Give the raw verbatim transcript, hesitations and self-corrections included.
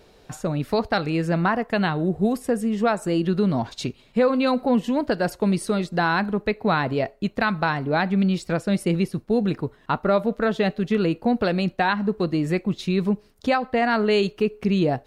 Em Fortaleza, Maracanaú, Russas e Juazeiro do Norte. Reunião conjunta das comissões da Agropecuária e Trabalho, Administração e Serviço Público aprova o projeto de lei complementar do Poder Executivo que altera a lei que cria